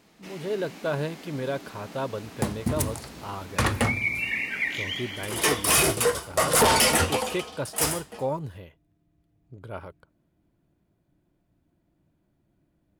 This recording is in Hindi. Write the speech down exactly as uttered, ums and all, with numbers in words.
मुझे लगता है कि मेरा खाता बंद करने का वक्त आ गया है, क्योंकि बैंक को ये नहीं पता कि उसके कस्टमर कौन हैं। ग्राहक